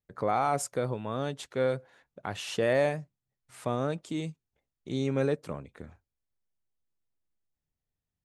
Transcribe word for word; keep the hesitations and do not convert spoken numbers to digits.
Clássica, romântica, axé, funk e uma eletrônica.